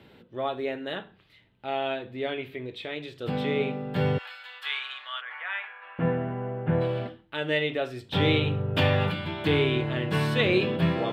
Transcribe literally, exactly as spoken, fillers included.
right at the end there. Uh, the only thing that changes, does G, D, E minor again, and then he does his G, D, and C.